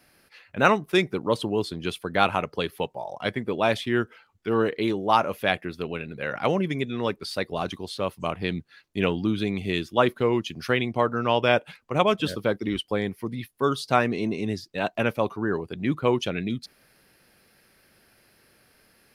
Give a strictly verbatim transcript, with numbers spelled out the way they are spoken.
And I don't think that Russell Wilson just forgot how to play football. I think that last year there were a lot of factors that went into there. I won't even get into like the psychological stuff about him, you know, losing his life coach and training partner and all that. But how about just yeah. the fact that he was playing for the first time in, in his N F L career with a new coach on a new team?